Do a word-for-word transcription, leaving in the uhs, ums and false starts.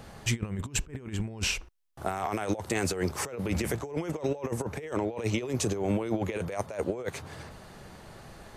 υγειονομικούς περιορισμούς. Uh, I know lockdowns are incredibly difficult and we've got a lot of repair and a lot of healing to do and we will get about that work.